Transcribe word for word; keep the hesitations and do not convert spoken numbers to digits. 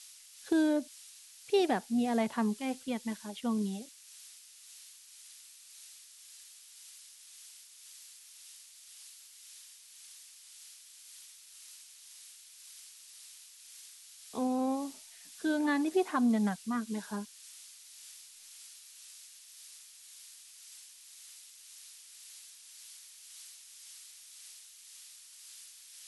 คือพี่แบบมีอะไรทำแก้เครียดไหมคะช่วงนี้อ๋อคืองานที่พี่ทำเนี่ยหนักมากไหมคะ